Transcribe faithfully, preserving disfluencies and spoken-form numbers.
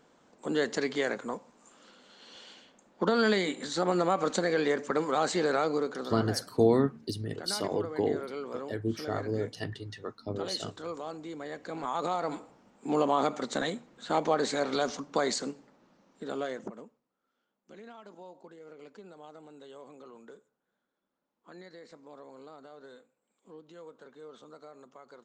கொஞ்சம் எச்சரிக்கையாக இருக்கணும். உடல்நிலை சம்பந்தமாக பிரச்சனைகள் ஏற்படும். ராசியில் ராகு இருக்கிறது. Planet's core is made of solid gold, but every traveler attempting to recover some. வாந்தி, மயக்கம், ஆகாரம் மூலமாக பிரச்சனை, சாப்பாடு சேரல, ஃபுட் பாய்சன் இதெல்லாம் ஏற்படும். வெளிநாடு போகக்கூடியவர்களுக்கு இந்த மாதம் அந்த யோகங்கள் உண்டு. அந்நிய தேசம் போகிறவங்கலாம், அதாவது ஒரு உத்தியோகத்திற்கு ஒரு சொந்தக்காரனை பார்க்கறது